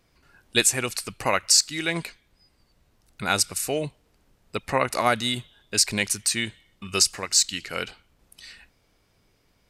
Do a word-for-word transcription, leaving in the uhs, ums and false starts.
Let's head off to the product S K U link, and as before, the product I D is connected to this product S K U code.